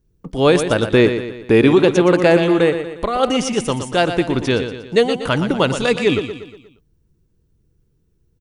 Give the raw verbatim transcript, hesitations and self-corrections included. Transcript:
പോയ സ്ഥലത്തെ തെരുവ് കച്ചവടക്കാരിലൂടെ പ്രാദേശിക സംസ്കാരത്തെക്കുറിച്ച് ഞങ്ങൾ കണ്ടു മനസ്സിലാക്കിയല്ലോ.